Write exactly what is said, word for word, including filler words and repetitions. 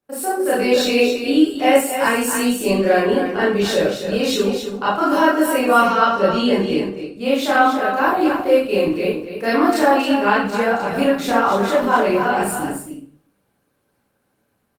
अस्सां प्रदेशे E S I C केन्द्राणि अन्विष येषु अपघातसेवाः प्रदीयन्ते येषां प्रकारयुक्ते केन्द्रे कर्मचारी राज्य अभिरक्षा औषधालयः अस्ति।